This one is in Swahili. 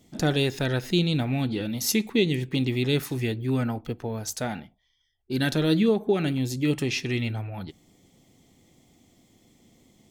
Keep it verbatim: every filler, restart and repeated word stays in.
Tarehe thelathini na moja ni siku yenye vipindi virefu vya jua na upepo wa wastani. Inatarajiwa kuwa na nyuzi joto ishirini na moja.